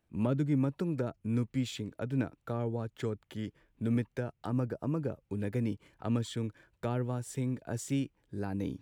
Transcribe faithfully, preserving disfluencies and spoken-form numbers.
ꯃꯗꯨꯒꯤ ꯃꯇꯨꯡꯗ ꯅꯨꯄꯤꯁꯤꯡ ꯑꯗꯨꯅ ꯀꯔꯋꯥ ꯆꯧꯊꯀꯤ ꯅꯨꯃꯤꯠꯇ ꯑꯃꯒ ꯑꯃꯒ ꯎꯅꯒꯅꯤ ꯑꯃꯁꯨꯡ ꯀꯥꯔꯋꯥ ꯁꯤꯡ ꯑꯁꯤ ꯂꯥꯟꯅꯩ꯫